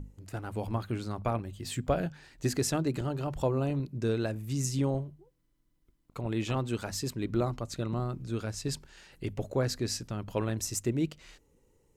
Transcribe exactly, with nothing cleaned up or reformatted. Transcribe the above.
vous devez en avoir marre que je vous en parle, mais qui est super, disent que c'est un des grands, grands problèmes de la vision qu'ont les gens du racisme, les Blancs particulièrement du racisme, et pourquoi est-ce que c'est un problème systémique.